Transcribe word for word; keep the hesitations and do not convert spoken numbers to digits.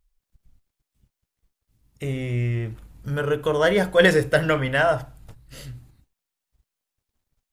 Eh, ¿Me recordarías cuáles están nominadas?